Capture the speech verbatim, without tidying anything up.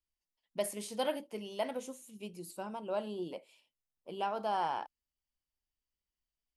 بس مش لدرجه اللي انا بشوف في الفيديوز، فاهمه؟ اللي هو ال- اللي اقعد